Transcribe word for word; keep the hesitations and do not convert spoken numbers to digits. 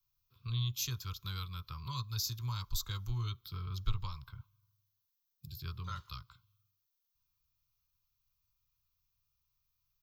ну не четверть, наверное, там, ну одна седьмая пускай будет э, Сбербанка. Я думаю, так. так.